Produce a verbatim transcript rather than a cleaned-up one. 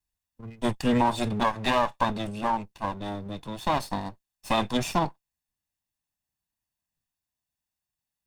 depuis manger de burger, pas de viande, pas de, de tout ça, c'est c'est un peu chiant.